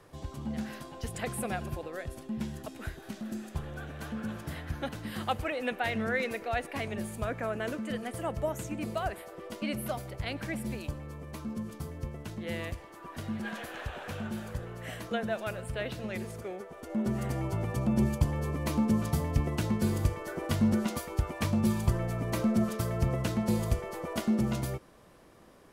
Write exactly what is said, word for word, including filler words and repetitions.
Yeah, just take some out before the rest. I put, I put it in the Bain Marie and the guys came in at Smoko and they looked at it and they said, oh boss, you did both. You did soft and crispy. Yeah. Learned that one at Station Leader School.